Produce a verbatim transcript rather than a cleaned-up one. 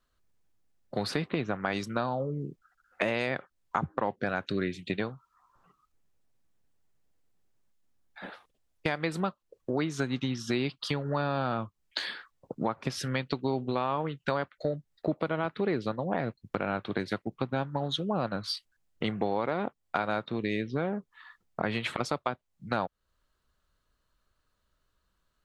Com certeza, mas não é a própria natureza, entendeu? É a mesma coisa de dizer que uma, o aquecimento global, então, é com- culpa da natureza. Não é culpa da natureza, é culpa das mãos humanas. Embora a natureza, a gente faça parte. Não,